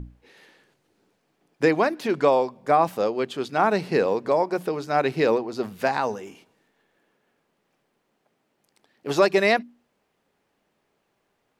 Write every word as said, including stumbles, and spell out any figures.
They went to Golgotha, which was not a hill. Golgotha was not a hill. It was a valley. It was like an amp.